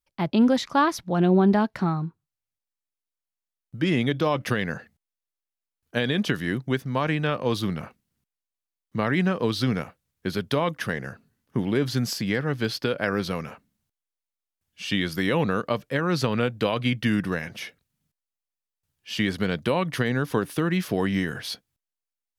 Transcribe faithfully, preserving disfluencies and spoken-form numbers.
at English Class one oh one dot com. Being a dog trainer. An interview with Marina Ozuna. Marina Ozuna is a dog trainer who lives in Sierra Vista, Arizona. She is the owner of Arizona Doggy Dude Ranch. She has been a dog trainer for thirty-four years.